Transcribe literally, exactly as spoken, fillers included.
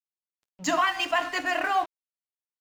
Giovanni parte per Roma.